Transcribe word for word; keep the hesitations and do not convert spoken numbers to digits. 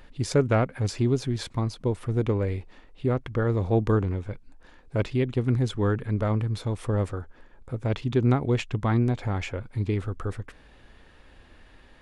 He said that, as he was responsible for the delay, he ought to bear the whole burden of it, that he had given his word and bound himself forever, but that he did not wish to bind Natasha and gave her perfect